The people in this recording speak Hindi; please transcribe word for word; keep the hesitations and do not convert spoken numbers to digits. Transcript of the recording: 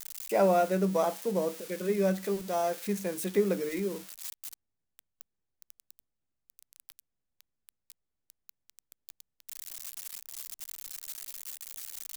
क्या बात है, तो बात को बहुत पकड़ रही हो आजकल, काफी सेंसिटिव लग रही हो।